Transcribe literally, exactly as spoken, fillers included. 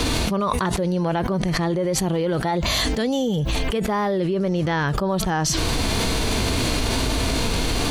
A Toñi Mora, concejal de Desarrollo Local. Toñi, ¿qué tal? Bienvenida, ¿cómo estás?